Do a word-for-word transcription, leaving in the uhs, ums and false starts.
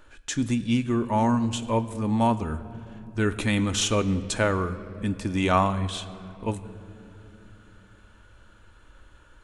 To the eager arms of the mother, there came a sudden terror into the eyes of